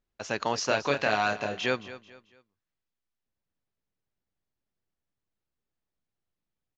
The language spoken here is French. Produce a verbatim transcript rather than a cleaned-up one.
Ça consiste à quoi ta, ta job?